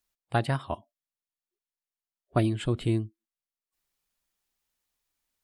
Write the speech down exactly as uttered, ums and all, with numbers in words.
大家好，欢迎收听